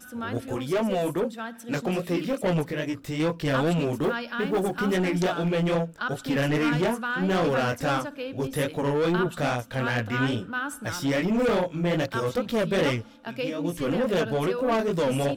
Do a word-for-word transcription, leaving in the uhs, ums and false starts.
gukuria mundu na kumuteithia kwamukira gitio kia umundu niguo gukinyanĩria umenyo ukiranĩrĩria na urata gutekorwo iruka kana ndini. Aciari nio mena kihoto kia mbere gia gutua ni muthemba ũrĩkũ wa gĩthomo